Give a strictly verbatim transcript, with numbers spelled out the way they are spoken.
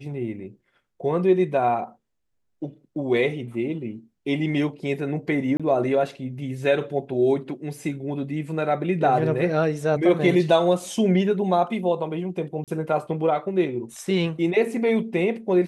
nele. Quando ele dá o, o R dele, ele meio que entra num período ali, eu acho que de zero ponto oito, um segundo de De vulnerabilidade, né? Ah, Meio que ele exatamente. dá uma sumida do mapa e volta ao mesmo tempo, como se ele entrasse num buraco negro. Sim. E nesse meio tempo, quando ele